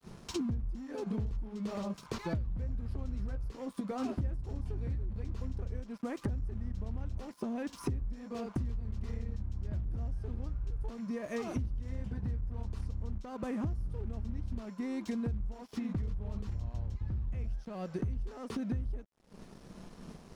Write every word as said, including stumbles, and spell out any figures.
mit dir Doku nach. Wenn du schon nicht rappst, brauchst du gar nicht erst große Reden bringen. Unterirdisch weg, kannst du lieber mal außerhalb hier debattieren gehen. Yeah. Krasse Runden von dir, ey, ich gebe dir Props. Und dabei hast du noch nicht mal gegen den Woschi gewonnen. Wow. Echt schade, ich lasse dich jetzt